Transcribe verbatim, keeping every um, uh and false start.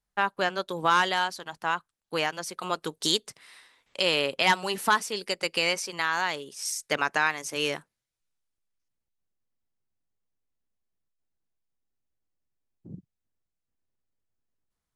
estabas cuidando tus balas o no estabas cuidando así como tu kit, eh, era muy fácil que te quedes sin nada y s- te mataban enseguida.